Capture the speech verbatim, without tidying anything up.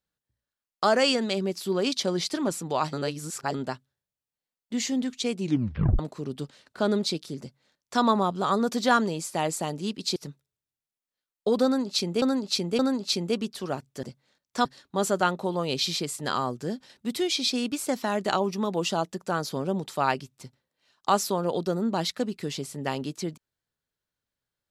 Arayın Mehmet Zula'yı, çalıştırmasın bu ahlına yızıskanda. Düşündükçe dilim kurudu, kanım çekildi. Tamam abla, anlatacağım ne istersen deyip içirdim. Odanın içinde, odanın içinde, odanın içinde bir tur attı. Tam masadan kolonya şişesini aldı, bütün şişeyi bir seferde avucuma boşalttıktan sonra mutfağa gitti. Az sonra odanın başka bir köşesinden getirdi.